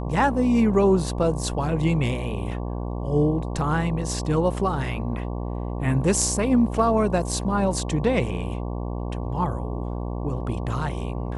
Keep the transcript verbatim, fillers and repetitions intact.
Gather ye rosebuds while ye may, old time is still a-flying, and this same flower that smiles today, tomorrow will be dying.